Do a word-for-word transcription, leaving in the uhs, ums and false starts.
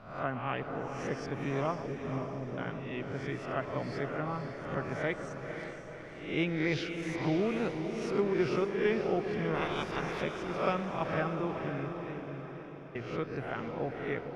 Fahrenheit sextiofyra. Den är precis tvärtom siffrorna. fyrtiosex. English School stod i sjuttio och nu är det sextio spänn. Appendo i sjuttiofem. Och